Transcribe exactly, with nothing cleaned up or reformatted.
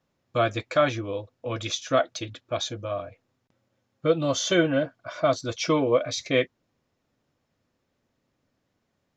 by the casual or distracted passerby. But no sooner has the choa escaped